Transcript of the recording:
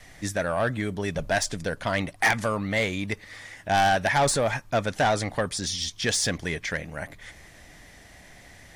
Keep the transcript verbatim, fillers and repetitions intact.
that are arguably the best of their kind ever made. Uh, the House of, of a Thousand Corpses is just simply a train wreck.